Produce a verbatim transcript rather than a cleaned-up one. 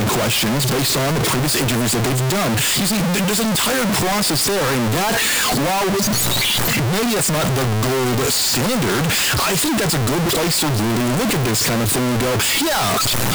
questions based on the previous interviews that they've done. You see, there's an entire process there, and that, while maybe it's not the gold standard, I think that's a good place to really look at this kind of thing and go, yeah,